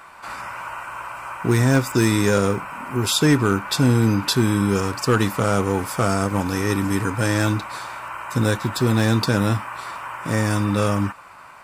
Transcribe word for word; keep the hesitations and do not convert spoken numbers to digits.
We have the uh, receiver tuned to uh, thirty-five oh five on the eighty meter band, connected to an antenna, and um,